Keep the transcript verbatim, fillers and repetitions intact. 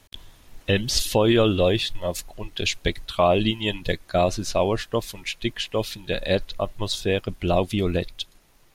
Elmsfeuer leuchten aufgrund der Spektrallinien der Gase Sauerstoff und Stickstoff in der Erdatmosphäre blau-violett.